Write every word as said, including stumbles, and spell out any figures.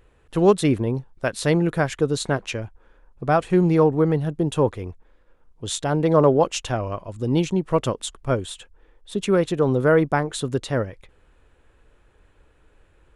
Towards evening, that same Lukashka the Snatcher, about whom the old women had been talking, was standing on a watchtower of the Nizhny Prototsk post, situated on the very banks of the Terek.